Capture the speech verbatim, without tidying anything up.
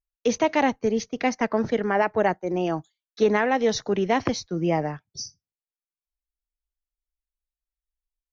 Esta característica está confirmada por Ateneo, quien habla de oscuridad estudiada.